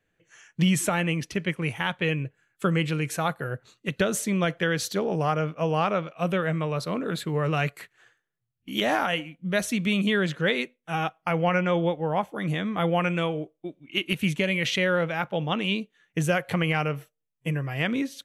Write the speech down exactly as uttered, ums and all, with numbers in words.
these signings typically happen for Major League Soccer, it does seem like there is still a lot of a lot of other M L S owners who are like, yeah, Messi being here is great. Uh, I want to know what we're offering him. I want to know if he's getting a share of Apple money. Is that coming out of Inter Miami's